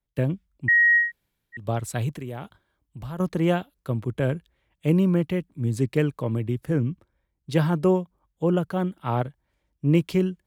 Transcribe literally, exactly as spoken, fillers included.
ᱢᱤᱫᱴᱟᱝ ᱵᱟᱨ ᱥᱟᱹᱦᱤᱛ ᱨᱮᱭᱟᱜ ᱵᱷᱟᱨᱚᱛ ᱨᱮᱭᱟᱜ computer animated musical comedy film ᱡᱟᱦᱟᱸ ᱫᱚ ᱚᱞᱟᱠᱟᱱ ᱟᱨ ᱱᱤᱠᱷᱤᱞ